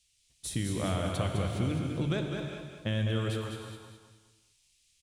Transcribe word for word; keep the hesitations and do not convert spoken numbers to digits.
to uh, talk about food a little bit, and there was